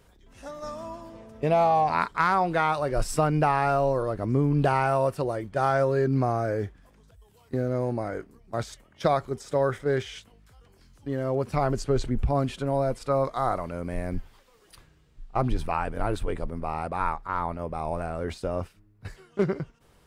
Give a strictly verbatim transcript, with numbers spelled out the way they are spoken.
You know, I, I don't got like a sundial or like a moon dial to like dial in my, you know, my my chocolate starfish, you know, what time it's supposed to be punched and all that stuff. I don't know, man. I'm just vibing. I just wake up and vibe. I, I don't know about all that other stuff.